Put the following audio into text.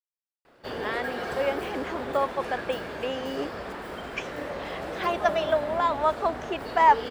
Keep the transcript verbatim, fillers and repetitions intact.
อันนี้ก็ยังเห็นทำตัวปกติดีใครจะไปรู้หรอกว่าเขาคิดแบบ